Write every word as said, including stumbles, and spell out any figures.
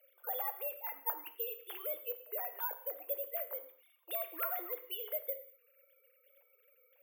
Collaboration communication will if we are not physically present. Yes, how will this feel with this?